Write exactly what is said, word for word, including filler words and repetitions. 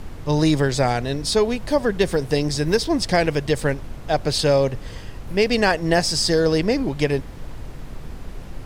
Believers on. And so we covered different things, and this one's kind of a different episode. Maybe not necessarily, maybe we'll get it